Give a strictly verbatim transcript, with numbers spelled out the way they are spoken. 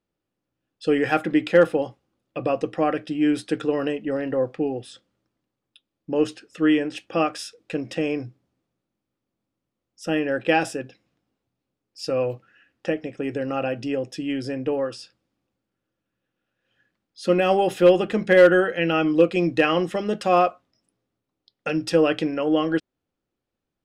So you have to be careful about the product you use to chlorinate your indoor pools. Most three inch pucks contain cyanuric acid, so technically they're not ideal to use indoors. So now we'll fill the comparator, and I'm looking down from the top until I can no longer